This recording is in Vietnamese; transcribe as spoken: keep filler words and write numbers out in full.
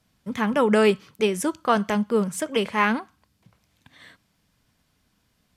những tháng đầu đời để giúp con tăng cường sức đề kháng.